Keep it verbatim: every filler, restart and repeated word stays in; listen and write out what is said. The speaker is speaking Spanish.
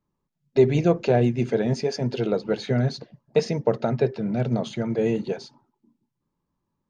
Debido a que hay diferencias entre las versiones, es importante tener noción de ellas.